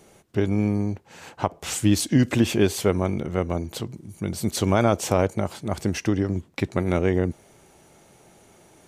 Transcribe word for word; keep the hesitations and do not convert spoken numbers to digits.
bin, hab, wie es üblich ist, wenn man, wenn man zu, mindestens zu meiner Zeit nach, nach dem Studium geht man in der Regel